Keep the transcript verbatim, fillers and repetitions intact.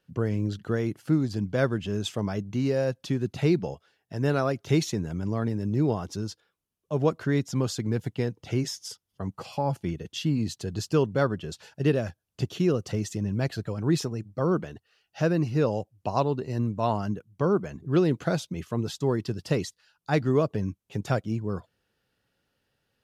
brings great foods and beverages from idea to the table. And then I like tasting them and learning the nuances of what creates the most significant tastes, from coffee to cheese to distilled beverages. I did a tequila tasting in Mexico, and recently bourbon, Heaven Hill bottled in bond bourbon. It really impressed me from the story to the taste. I grew up in Kentucky, where